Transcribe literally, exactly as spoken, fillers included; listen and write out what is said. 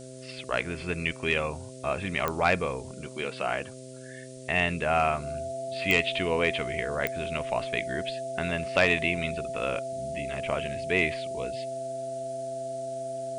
right? This is a nucleo, uh, excuse me, a ribonucleoside, and um, C H two O H over here, right? Because there's no phosphate groups, and then cytidine means that the the nitrogenous base was